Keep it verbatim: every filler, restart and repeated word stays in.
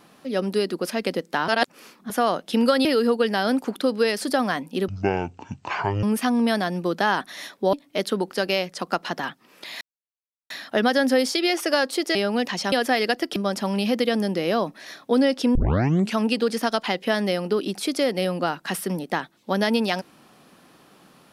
염두에 두고 살게 됐다. 따라서 김건희 의혹을 낳은 국토부의 수정안 이른바 강상면 안보다 애초 목적에 적합하다. 얼마 전 저희 씨비에스가 취재 내용을 다시 한번 여자 일가 특히 한번 정리해드렸는데요. 오늘 김 경기도지사가 발표한 내용도 이 취재 내용과 같습니다. 원안인 양